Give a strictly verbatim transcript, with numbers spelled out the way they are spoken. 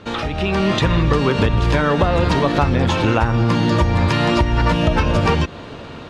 Creaking timber, we bid farewell to a famished land.